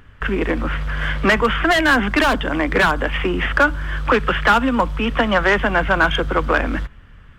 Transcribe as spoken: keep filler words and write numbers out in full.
Kvirinus, nego sve nas građane grada Siska koji postavljamo pitanja vezana za naše probleme.